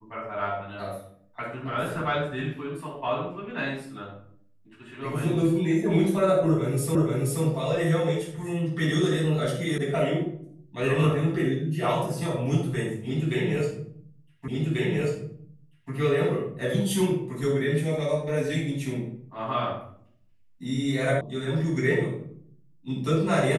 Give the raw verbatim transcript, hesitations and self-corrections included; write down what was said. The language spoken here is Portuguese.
Para caraca, né? As- Acho que os melhores trabalhos dele foi no São Paulo e no Fluminense, né? É que o Flu- o Indiscutivelmente. Fluminense é muito fora da curva. No São, no São Paulo, ele realmente, por um período ali, não- acho que decaiu, mas ele Aham. manteve um período de alta, assim, ó, muito bem, muito bem mesmo. Muito bem mesmo. Porque eu lembro, é vinte e um porque o Grêmio tinha acabado com o Brasil em vinte e um. Aham. E era, eu lembro que o Grêmio, um tanto na arena,